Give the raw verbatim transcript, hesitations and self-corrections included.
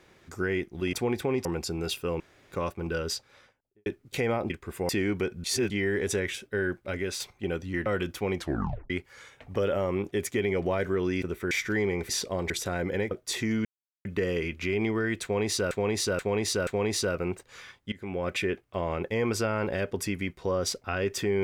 great lead twenty twenty performance in this film. Kaufman does. It came out and he performed too, but this year it's actually, or I guess, you know, the year started twenty twenty, but um, it's getting a wide release for the first streaming on first time, and it today, January twenty-seventh, twenty-seventh, twenty-seventh, twenty-seventh. You can watch it on Amazon, Apple T V Plus, iTunes.